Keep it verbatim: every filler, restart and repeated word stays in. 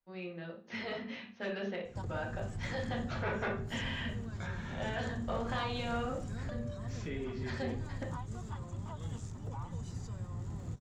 Uy, no, solo sé vacas. Ah, Ohio. Sí, sí, sí.